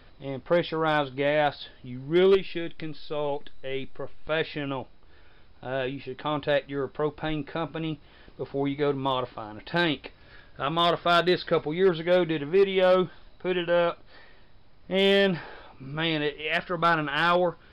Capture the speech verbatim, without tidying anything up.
and pressurized gas, you really should consult a professional. Uh, you should contact your propane company before you go to modifying a tank. I modified this a couple years ago, did a video, put it up, and man, it, after about an hour